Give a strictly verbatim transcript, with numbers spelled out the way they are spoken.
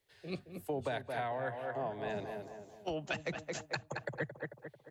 Fullback power. Oh, man. Fullback power.